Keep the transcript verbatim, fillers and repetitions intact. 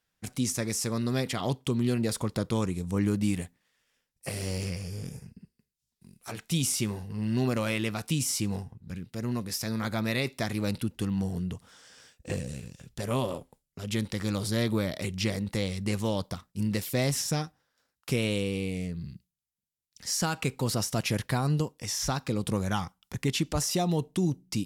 artista che secondo me ha otto milioni di ascoltatori, che voglio dire è altissimo, un numero elevatissimo per, per uno che sta in una cameretta e arriva in tutto il mondo, eh, però la gente che lo segue è gente devota, indefessa, che sa che cosa sta cercando e sa che lo troverà, perché ci passiamo tutti